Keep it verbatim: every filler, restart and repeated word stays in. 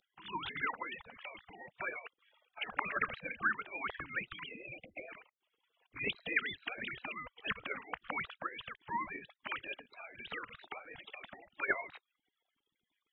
losing your way since South School playoff. I one hundred percent agree with O S U making it in the game. Nick Saban signing some hypothetical point spreads to prove his point at the time deserve a spot in the South School playoffs.